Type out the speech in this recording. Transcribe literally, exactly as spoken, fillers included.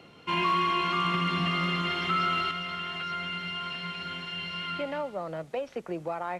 You know, Rona, basically what I